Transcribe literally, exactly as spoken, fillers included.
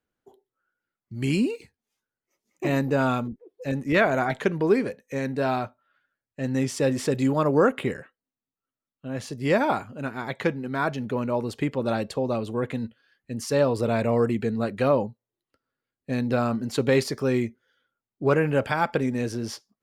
me? And, um, and yeah, and I couldn't believe it. And, uh, and they said, he said, do you want to work here? And I said, yeah. And I, I couldn't imagine going to all those people that I had told I was working in sales that I had already been let go. And, um, and so basically what ended up happening is, is